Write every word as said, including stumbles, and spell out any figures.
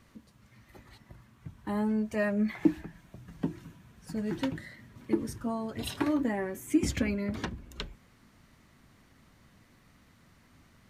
And um, so they took, it was called, it's called a sea strainer.